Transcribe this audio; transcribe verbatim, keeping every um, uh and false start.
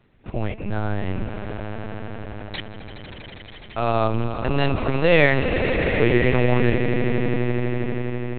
point nine. Um, and then from there, what you're going to want to do